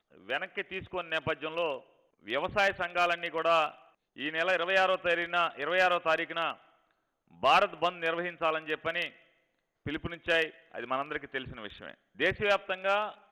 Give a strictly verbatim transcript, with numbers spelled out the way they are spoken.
వెనక్కి తీసుకున్న నేపథ్యంలో వ్యవసాయ సంఘాలన్నీ కూడా ఈ నెల ఇరవై ఆరో తారీఖున ఇరవై ఆరో తారీఖున భారత్ బంద్ నిర్వహించాలని చెప్పని పిలుపునిచ్చాయి. అది మనందరికీ తెలిసిన విషయమే. దేశవ్యాప్తంగా